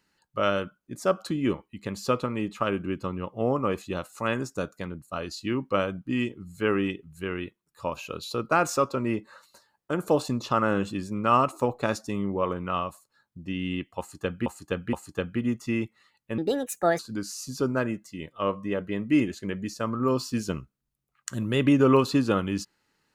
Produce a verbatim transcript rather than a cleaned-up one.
But it's up to you. You can certainly try to do it on your own, or if you have friends that can advise you, but be very, very cautious. So that's certainly unforeseen challenge, is not forecasting well enough the profitability, profitability and being exposed to the seasonality of the Airbnb. There's going to be some low season, and maybe the low season is